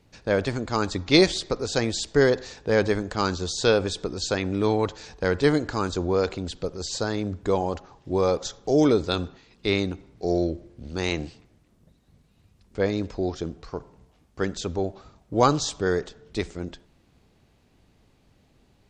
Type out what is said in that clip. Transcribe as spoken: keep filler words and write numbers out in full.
There are different kinds of gifts, but the same Spirit. There are different kinds of service, but the same Lord. There are different kinds of workings, but the same God works all of them in all men. Very important pr- principle. One Spirit, different